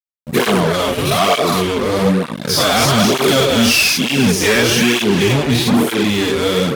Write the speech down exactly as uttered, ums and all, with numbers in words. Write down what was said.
Es war erstmal ich spiele sehr schön und wenig nur für die